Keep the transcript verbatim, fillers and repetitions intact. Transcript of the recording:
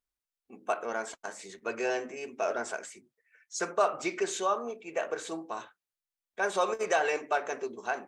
Empat orang saksi. Sebagai ganti empat orang saksi. Sebab jika suami tidak bersumpah, kan suami dah lemparkan tuduhan.